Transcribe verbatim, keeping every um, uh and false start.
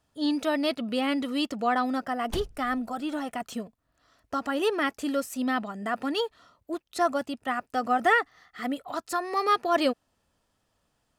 Internet bandwidth बढाउनका लागि काम गरिरहेका थियौँ। तपाईँले माथिल्लो सीमाभन्दा पनि उच्च गति प्राप्त गर्दा हामी अचम्ममा पऱ्यौँ।